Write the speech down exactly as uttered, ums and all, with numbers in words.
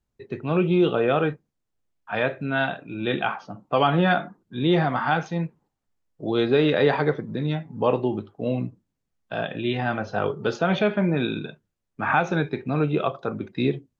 التكنولوجي غيرت حياتنا للأحسن. طبعا هي ليها محاسن، وزي أي حاجة في الدنيا برضو بتكون آه، ليها مساوئ. بس أنا شايف إن محاسن التكنولوجي أكتر بكتير